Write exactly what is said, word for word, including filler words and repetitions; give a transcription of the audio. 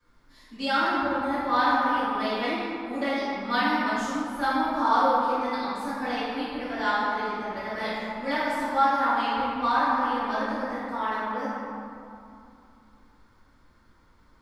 தியானம் போன்ற பாரம்பரிய முறைகள் உடல், மன மற்றும் சமூக ஆரோக்கியத்தின் அம்சங்களை குறிப்பிடுவதாக தெரிவித்த பிரதமர், உலக சுகாதார அமைப்பின் பாரம்பரிய மருத்துவத்திற்கான